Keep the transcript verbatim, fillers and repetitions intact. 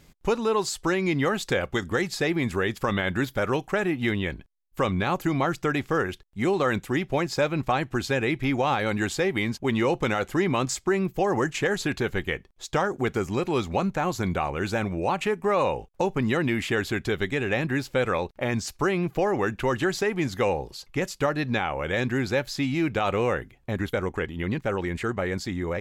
Put a little spring in your step with great savings rates from Andrews Federal Credit Union. From now through March thirty-first, you'll earn three point seven five percent A P Y on your savings when you open our three-month Spring Forward Share Certificate. Start with as little as one thousand dollars and watch it grow. Open your new share certificate at Andrews Federal and spring forward towards your savings goals. Get started now at andrews f c u dot org. Andrews Federal Credit Union, federally insured by N C U A.